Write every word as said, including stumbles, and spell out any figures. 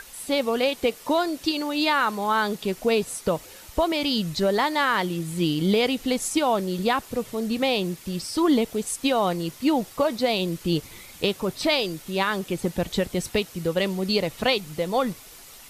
Se volete continuiamo anche questo pomeriggio l'analisi, le riflessioni, gli approfondimenti sulle questioni più cogenti e cocenti, anche se per certi aspetti dovremmo dire fredde, molto